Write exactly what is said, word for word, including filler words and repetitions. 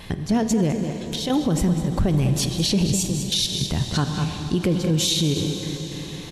你知道这个生活上面的困难其实是很现实的。好，一个就是